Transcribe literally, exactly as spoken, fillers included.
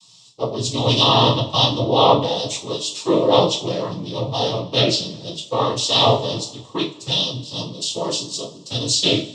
What was going on upon the Wabash was true elsewhere in the Ohio Basin, as far south as the Creek Towns on the sources of the Tennessee.